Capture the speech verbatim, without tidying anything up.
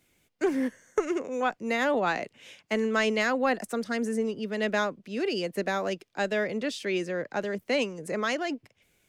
What now what? And my now what sometimes isn't even about beauty. It's about like other industries or other things. Am I like